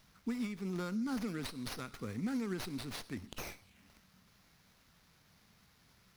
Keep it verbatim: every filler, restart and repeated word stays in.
We even learn mannerisms that way, mannerisms of speech.